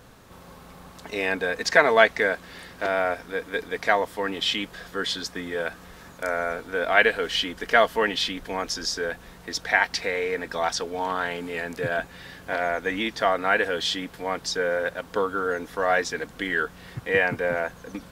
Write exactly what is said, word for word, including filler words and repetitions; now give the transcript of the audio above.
And uh, it's kind of like uh, uh, the, the, the California sheep versus the uh, uh, the Idaho sheep. The California sheep wants his uh, his pate and a glass of wine, and uh, uh, the Utah and Idaho sheep wants uh, a burger and fries and a beer. And uh,